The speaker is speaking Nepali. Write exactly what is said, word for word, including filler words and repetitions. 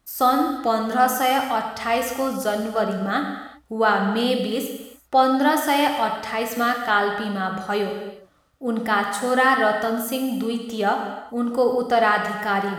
सन् पन्ध्र सय अट्ठाइसको जनवरीमा वा मे बिस, पन्ध्र सय अट्ठाइसमा काल्पीमा भयो। उनका छोरा रतन सिंह द्वितीय उनको उत्तराधिकारी